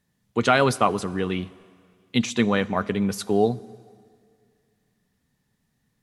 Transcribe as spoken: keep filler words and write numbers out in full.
which I always thought was a really interesting way of marketing the school.